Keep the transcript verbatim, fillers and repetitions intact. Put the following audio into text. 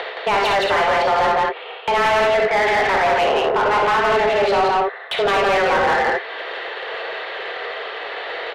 answers my wisdom, and I was prepared for everything, but my mother's refusal to my dear mother.